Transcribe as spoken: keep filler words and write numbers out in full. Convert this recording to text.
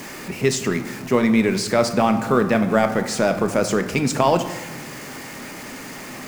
history. Joining me to discuss, Don Kerr, a demographics uh, professor at King's College.